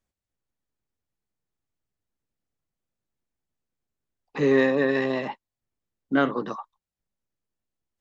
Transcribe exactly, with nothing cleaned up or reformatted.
へえ、なるほど。